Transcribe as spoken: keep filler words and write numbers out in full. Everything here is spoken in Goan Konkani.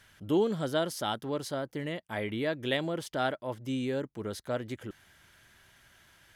दोन हजार सात वर्सा तिणें idea glamour star of the year पुरस्कार जिखलो.